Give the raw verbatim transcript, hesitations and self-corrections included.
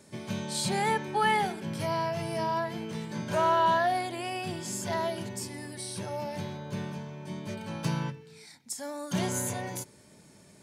Ship will carry our bodies safe to shore. Don't listen to